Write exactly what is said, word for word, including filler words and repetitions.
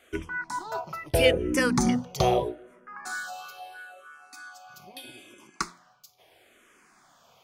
Tiptoe, tiptoe.